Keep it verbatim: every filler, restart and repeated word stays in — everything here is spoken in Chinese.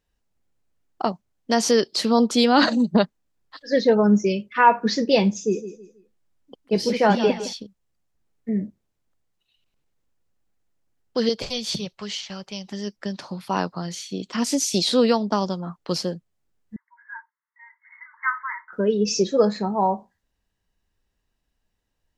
哦，那是吹风机吗？不是吹风机，它不是电器，不是也不需要电。电器，嗯，不是电器，也不需要电，但是跟头发有关系。它是洗漱用到的吗？不是，可以洗漱的时候